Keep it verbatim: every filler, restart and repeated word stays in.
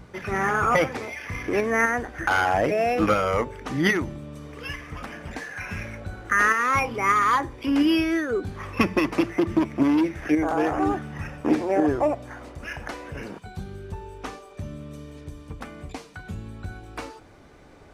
No. Hey. You're not. I big. love you. I love you. Me too, baby. Me too.